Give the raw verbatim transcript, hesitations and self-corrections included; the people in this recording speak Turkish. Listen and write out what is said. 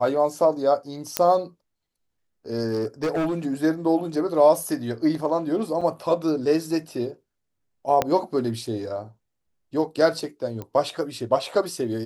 hayvansal ya. İnsan e, de olunca, üzerinde olunca bir rahatsız ediyor. İyi falan diyoruz ama tadı, lezzeti abi yok böyle bir şey ya. Yok, gerçekten yok. Başka bir şey. Başka bir seviye.